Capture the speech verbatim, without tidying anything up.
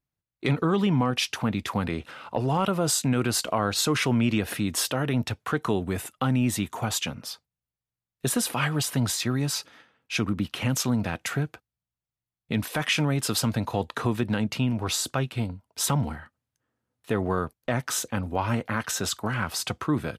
In early March twenty twenty, a lot of us noticed our social media feeds starting to prickle with uneasy questions. Is this virus thing serious? Should we be canceling that trip? Infection rates of something called COVID nineteen were spiking somewhere. There were X and Y axis graphs to prove it.